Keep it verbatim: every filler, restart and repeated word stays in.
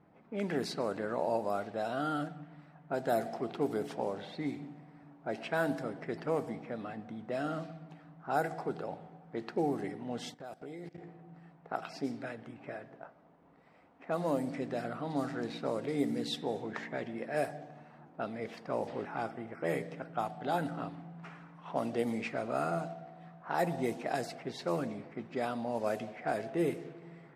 این رساله را آورده‌اند و در کتب فارسی و چند تا کتابی که من دیدم هر کدام به طور مستقل تقسیم بندی کردم. کما اینکه در همان رساله مصباح الشریعه و مفتاح الحقیقه که قبلا هم خوانده می شود، هر یک از کسانی که جمع آوری کرده